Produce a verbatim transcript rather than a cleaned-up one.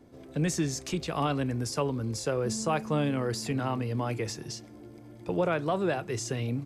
And this is Keetchee Island in the Solomons, so a cyclone or a tsunami are my guesses. But what I love about this scene